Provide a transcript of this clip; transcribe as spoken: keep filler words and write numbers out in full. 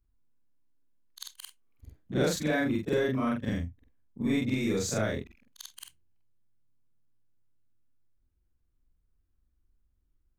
Just climb the third mountain wey dey your side.